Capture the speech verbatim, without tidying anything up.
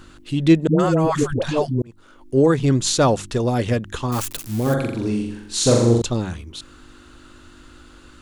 He did not offer to help me or himself till I had coughed markedly several times.